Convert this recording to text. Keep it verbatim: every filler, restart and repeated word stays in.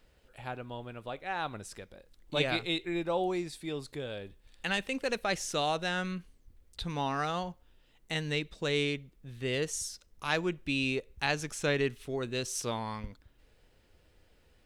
had a moment of like, ah, I'm gonna skip it. Like yeah. it, it, it always feels good. And I think that if I saw them tomorrow and they played this, I would be as excited for this song